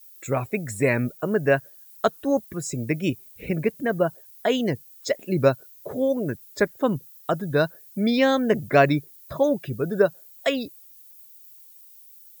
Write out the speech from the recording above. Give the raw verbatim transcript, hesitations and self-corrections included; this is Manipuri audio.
ꯇ꯭ꯔꯥꯐꯤꯛ ꯖꯦꯝ ꯑꯃꯗ ꯑꯇꯣꯞꯄꯁꯤꯡꯗꯒꯤ ꯍꯦꯟꯒꯠꯅꯕ ꯑꯩꯅ ꯆꯠꯂꯤꯕ ꯈꯣꯡꯅ ꯆꯠꯐꯝ ꯑꯗꯨꯗ ꯃꯤꯌꯥꯝꯅ ꯒꯥꯔꯤ ꯊꯧꯈꯤꯕꯗꯨꯗ ꯑꯩ